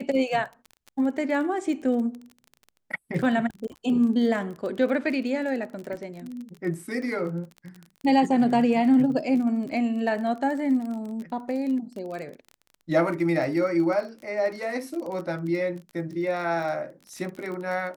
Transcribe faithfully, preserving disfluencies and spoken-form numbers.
te diga, ¿cómo te llamas? Y tú con la mente en blanco. Yo preferiría lo de la contraseña. ¿En serio? Me las anotaría en un lugar, en un, en las notas, en un papel, no sé, whatever. Ya, porque mira, yo igual eh, haría eso, o también tendría siempre una